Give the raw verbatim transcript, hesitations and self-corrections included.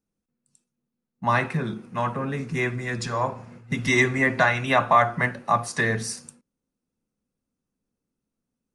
Michael not only gave me a job, he gave me a tiny apartment upstairs.